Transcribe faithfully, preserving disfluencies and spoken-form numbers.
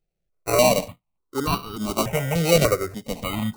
Ahora, una, me parece muy buena la que hiciste, Sabine,